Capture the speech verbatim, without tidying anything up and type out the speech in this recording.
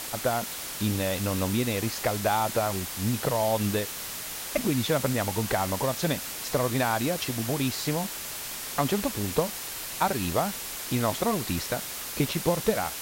in, non, non viene riscaldata, un microonde, e quindi ce la prendiamo con calma. Colazione straordinaria, cibo buonissimo. A un certo punto arriva il nostro autista che ci porterà